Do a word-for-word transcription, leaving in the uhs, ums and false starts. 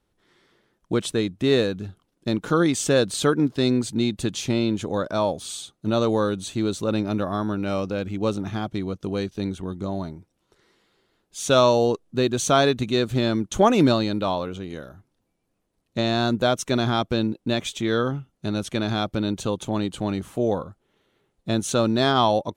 which they did. And Curry said certain things need to change or else. In other words, he was letting Under Armour know that he wasn't happy with the way things were going. So they decided to give him twenty million dollars a year. And that's going to happen next year, and that's going to happen until twenty twenty-four. And so now,